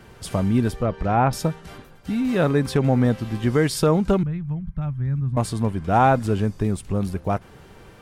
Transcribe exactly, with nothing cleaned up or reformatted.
as famílias para a praça. E além de ser um momento de diversão, também vamos estar vendo as nossas novidades. A gente tem os planos de quatro